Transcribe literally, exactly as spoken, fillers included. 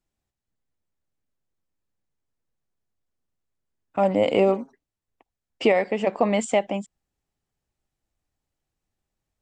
Olha, eu pior que eu já comecei a pensar.